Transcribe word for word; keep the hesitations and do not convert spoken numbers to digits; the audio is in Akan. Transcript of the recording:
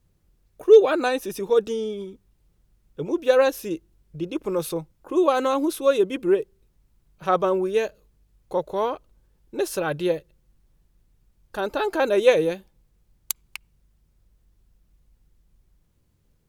Kuruwa nan sisi hɔ dinn. Emu biara si didipono so. Kuruwa no ahosuo yɛ bibire, ahabanwuiɛ, kɔkɔɔ ne sradeɛ. Kantanka na ɛyɛeɛ.